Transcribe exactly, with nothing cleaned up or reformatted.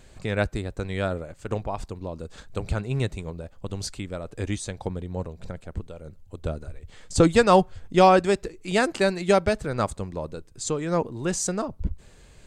vilken rättigheten att göra det. För de på Aftonbladet, de kan ingenting om det. Och de skriver att ryssen kommer imorgon, knackar på dörren och dödar dig. So you know, jag, du vet, egentligen jag är bättre än Aftonbladet. So you know, listen up.